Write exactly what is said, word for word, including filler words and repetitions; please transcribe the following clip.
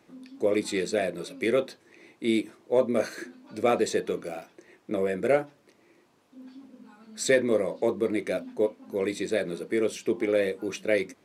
koalicije Zajedno za Pirot i odmah dvadesetog novembra sedmoro odbornika koalicije Zajedno za Pirot stupilo je u štrajk.